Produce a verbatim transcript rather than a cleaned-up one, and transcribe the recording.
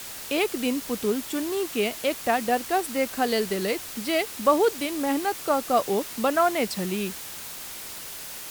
एक दिन पुतुल चुन्नीकेँ एकटा डँड़कस देखय लेल देलथि जे बहुत दिन मेहनत कऽ कऽ ओ बनौने छलीह।